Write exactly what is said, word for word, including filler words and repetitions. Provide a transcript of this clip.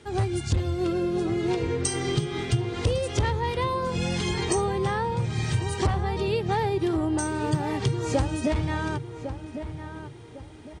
सम्झना